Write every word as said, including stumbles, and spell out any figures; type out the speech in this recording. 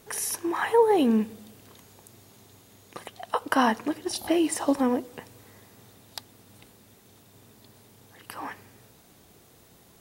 smiling. Look at, oh God, look at his face. Hold on, wait.